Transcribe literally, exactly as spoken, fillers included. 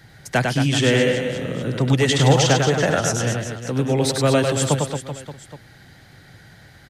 taký, že to bude ešte horšie, ako je teraz. To by bolo skvelé. Tu stop, stop, stop, stop.